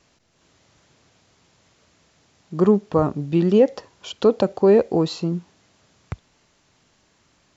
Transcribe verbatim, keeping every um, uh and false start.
группа билет что такое осень